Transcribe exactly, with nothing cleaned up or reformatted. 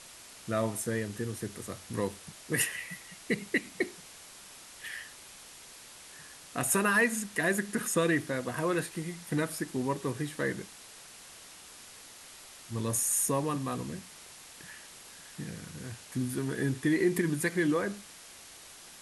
لا هو بس هي ميتين وستة صح، برافو. اصل انا عايزك عايزك تخسري، فبحاول اشككك في نفسك وبرضه مفيش فايدة. ملصمة المعلومات. يا- انت انت انت اللي بتذاكري الوقت.